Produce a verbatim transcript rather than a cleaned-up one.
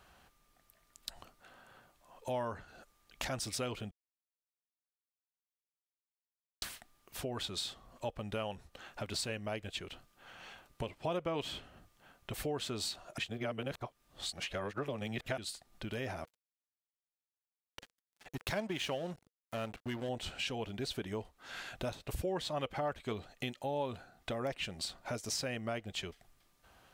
or cancels out in forces up and down have the same magnitude. But what about the forces do they have? It can be shown, and we won't show it in this video, that the force on a particle in all directions has the same magnitude.